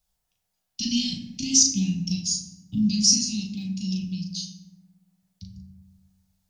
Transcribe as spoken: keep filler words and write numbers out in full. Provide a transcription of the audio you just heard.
Tenia tres plantes, amb accés a la planta del mig.